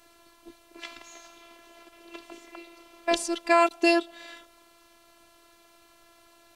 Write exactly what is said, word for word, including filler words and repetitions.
Professor Carter.